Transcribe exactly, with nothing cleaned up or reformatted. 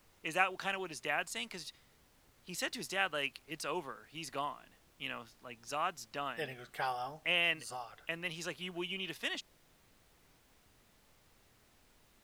Is that kind of what his dad's saying? Because he said to his dad, like, it's over. He's gone. You know, like, Zod's done. And he goes, Kal-El, and Zod. And then he's like, you, well, you need to finish.